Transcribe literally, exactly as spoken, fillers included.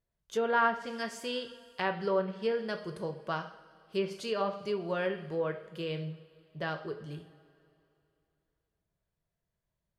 ꯆꯣꯂꯥꯁꯤꯡ ꯑꯁꯤ ꯑꯦꯕꯂꯣꯟ ꯍꯤꯜꯅ ꯄꯨꯊꯣꯛꯄ history of the world ꯕꯣꯔꯗ ꯒꯦꯝꯗ ꯎꯠꯂꯤ꯫